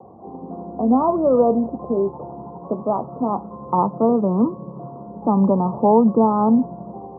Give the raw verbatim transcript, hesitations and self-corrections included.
And now we are ready to take the black cat off our loom. So I'm going to hold down